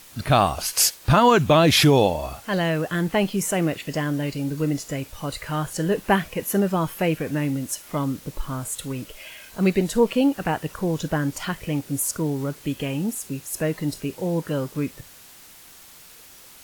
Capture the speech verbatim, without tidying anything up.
Podcasts powered by Shaw. Hello, and thank you so much for downloading the Women Today podcast to look back at some of our favourite moments from the past week. And we've been talking about the call to ban tackling from school rugby games. We've spoken to the all-girl group